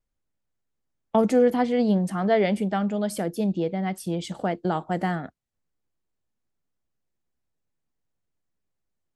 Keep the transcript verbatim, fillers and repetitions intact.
哦，就是他是隐藏在人群当中的小间谍，但他其实是坏老坏蛋了。